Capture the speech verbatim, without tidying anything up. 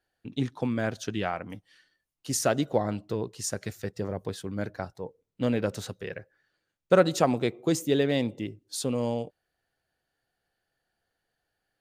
il commercio di armi. Chissà di quanto, chissà che effetti avrà poi sul mercato, non è dato sapere. Però diciamo che questi elementi sono